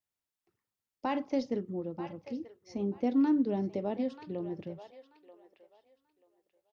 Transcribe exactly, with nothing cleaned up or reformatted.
Partes del muro marroquí se internan durante varios kilómetros.